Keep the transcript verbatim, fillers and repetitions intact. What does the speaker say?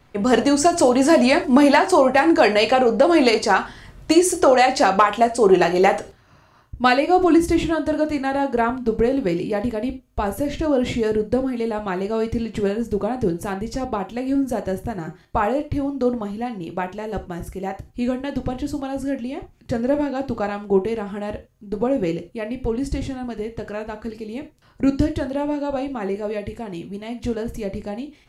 भरदिवसा चोरी झाली आहे। महिला चोरट्यांकडून एका वृद्ध महिलेच्या तीस तोळ्याच्या बाटल्या चोरीला गेल्यात। मालेगाव पोलीस स्टेशन अंतर्गत येणाऱ्या ग्राम दुबळेलवेल या ठिकाणी पासष्ट वर्षीय वृद्ध महिलेला मालेगाव येथील ज्वेलर्स दुकानातून चांदीच्या बाटल्या घेऊन जात असताना पाळत ठेवून दोन महिलांनी बाटल्या लपमास केल्यात। ही घटना दुपारच्या सुमारास घडली आहे। चंद्रभागा तुकाराम गोटे राहणार दुबळेवेल यांनी पोलीस स्टेशनमध्ये तक्रार दाखल केली आहे। वृद्ध चंद्रभागाबाई मालेगाव या ठिकाणी विनायक ज्वेलर्स या ठिकाणी